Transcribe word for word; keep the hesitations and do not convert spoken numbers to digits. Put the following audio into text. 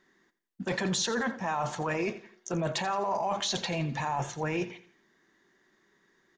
The concerted pathway, the metallo-oxetane pathway,